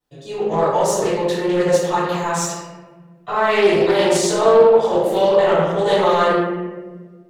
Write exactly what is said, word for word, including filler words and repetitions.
You are also able to enjoy this podcast. I I am so hopeful and I'm holding on